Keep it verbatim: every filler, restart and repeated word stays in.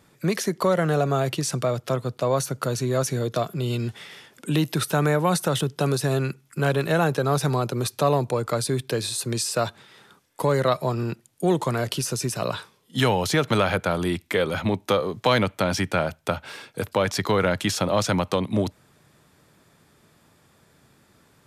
Miksi koiran elämää ja kissanpäivät tarkoittaa vastakkaisia asioita, niin liittyykö tämä meidän vastaus nyt tämmöiseen näiden eläinten asemaan tämmöisessä talonpoikaisyhteisössä, missä koira on ulkona ja kissa sisällä? Joo, sieltä me lähdetään liikkeelle, mutta painottaen sitä, että, että paitsi koiran ja kissan asemat on muut